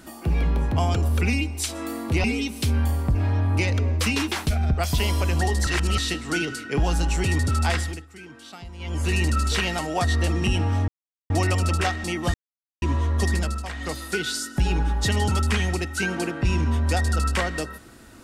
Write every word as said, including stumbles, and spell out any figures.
On fleet, get thief, get thief. Rap chain for the whole with me, shit real. It was a dream, ice with a cream, shiny and clean. Chain, I'ma watch them mean. Go along the block, me run. Cooking up okra, fish, steam. Channel McQueen with a ting with a beam. Got the product.